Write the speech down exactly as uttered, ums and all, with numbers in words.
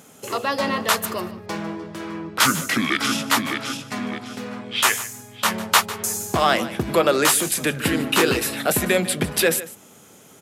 Obagana dot com. I'm gonna listen to the Dream Killers. I see them to be just